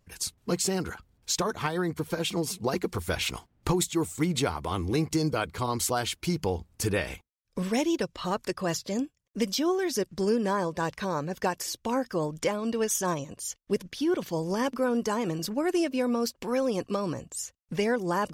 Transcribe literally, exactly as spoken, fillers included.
candidates, like Sandra. Start hiring professionals like a professional. Post your free job on linkedin.com slash people today. Ready to pop the question? The jewelers at Blue Nile dot com have got sparkle down to a science with beautiful lab-grown diamonds worthy of your most brilliant moments. Their lab